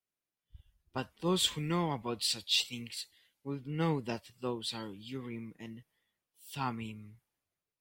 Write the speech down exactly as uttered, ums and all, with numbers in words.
But those who know about such things will know that those are Urim and Thummim.